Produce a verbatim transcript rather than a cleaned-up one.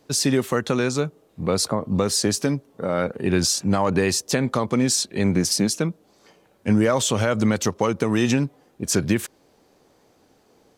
The city of Fortaleza bus, bus system. Uh, it is nowadays ten companies in this system. And we also have the metropolitan region. It's a different